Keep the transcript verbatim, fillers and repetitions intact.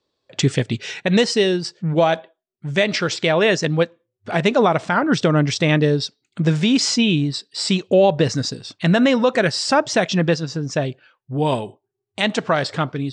two hundred fifty. And this is what venture scale is. And what I think a lot of founders don't understand is the V Cs see all businesses. And then they look at a subsection of businesses and say, whoa, enterprise companies